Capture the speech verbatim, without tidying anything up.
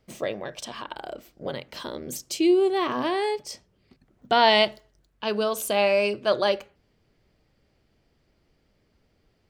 framework to have when it comes to that. But I will say that, like,